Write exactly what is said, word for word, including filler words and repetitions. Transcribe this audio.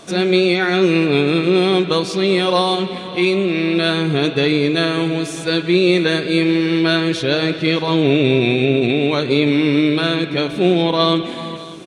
سميعا بصيرا إنا هديناه السبيل إما شاكرا وإما كفورا